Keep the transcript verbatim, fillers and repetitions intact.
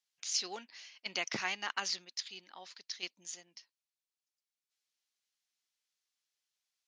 Situation, in der keine Asymmetrien aufgetreten sind.